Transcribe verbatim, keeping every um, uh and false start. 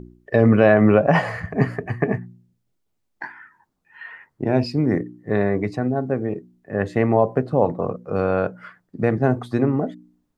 Emre Emre. Ya şimdi e, geçenlerde bir e, şey muhabbeti oldu. E, benim bir tane kuzenim var.